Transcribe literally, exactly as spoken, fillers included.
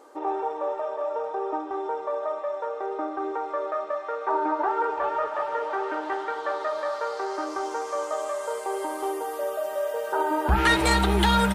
I've never known